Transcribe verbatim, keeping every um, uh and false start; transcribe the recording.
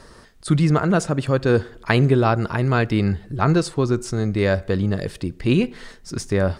Zu diesem Anlass habe ich heute eingeladen einmal den Landesvorsitzenden der Berliner F D P. Das ist der